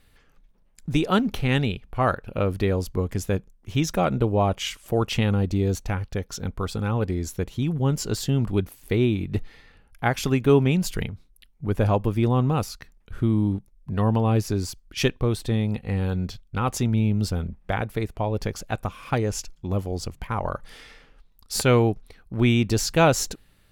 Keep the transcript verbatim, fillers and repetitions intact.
The uncanny part of Dale's book is that he's gotten to watch four chan ideas, tactics, and personalities that he once assumed would fade actually go mainstream with the help of Elon Musk, who normalizes shitposting and Nazi memes and bad faith politics at the highest levels of power. So we discussed